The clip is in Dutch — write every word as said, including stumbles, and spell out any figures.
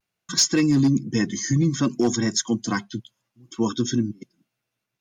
Verstrengeling bij de gunning van overheidscontracten moet worden vermeden.